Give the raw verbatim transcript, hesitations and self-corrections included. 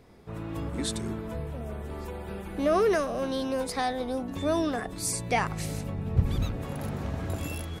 Used to. Nona only knows how to do grown-up stuff.